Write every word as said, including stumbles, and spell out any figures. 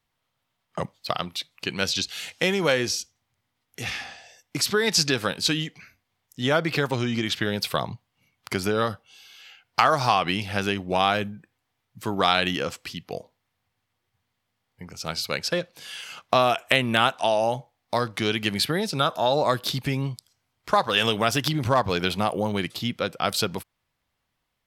Oh, sorry, I'm getting messages. Anyways, experience is different. So you, you gotta be careful who you get experience from, because there are, our hobby has a wide variety of people. I think that's the nicest way I can say it. Uh, and not all are good at giving experience, and not all are keeping properly. And look, when I say keeping properly, there's not one way to keep. I, I've said before,